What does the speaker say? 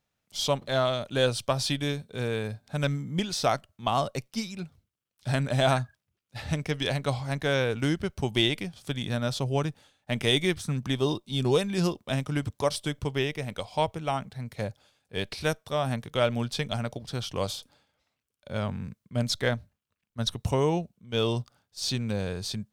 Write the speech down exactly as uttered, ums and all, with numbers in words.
som er, lad os bare sige det, øh, han er mildt sagt meget agil. Han er, han kan, han kan, han kan løbe på vægge, fordi han er så hurtig. Han kan ikke sådan blive ved i en uendelighed, men han kan løbe et godt stykke på vægge, han kan hoppe langt, han kan øh, klatre, han kan gøre alle mulige ting, og han er god til at slås. Um, man skal man skal prøve med sin, øh, sin